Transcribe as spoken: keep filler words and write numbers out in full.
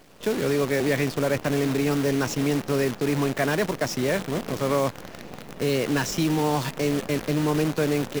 Yo digo que Viajes Insulares está en el embrión del nacimiento del turismo en Canarias, porque así es, ¿no? Nosotros eh, nacimos en, en, en un momento en el que